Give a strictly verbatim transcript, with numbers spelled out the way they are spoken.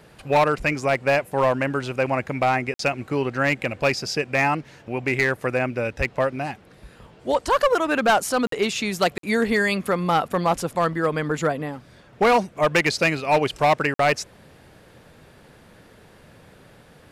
water, things like that for our members if they want to come by and get something cool to drink and a place to sit down. We'll be here for them to take part in that. Well, talk a little bit about some of the issues like that you're hearing from uh, from lots of Farm Bureau members right now. Well, our biggest thing is always property rights.